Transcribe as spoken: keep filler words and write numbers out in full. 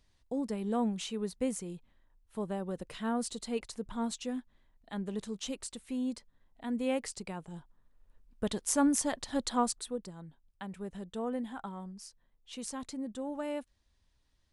All day long she was busy, for there were the cows to take to the pasture, and the little chicks to feed, and the eggs to gather. But at sunset her tasks were done, and with her doll in her arms, she sat in the doorway of